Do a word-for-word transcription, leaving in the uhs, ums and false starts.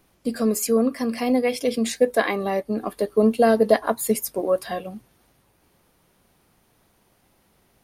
Die Kommission kann keine rechtlichen Schritte einleiten auf der Grundlage der Absichtsbeurteilung.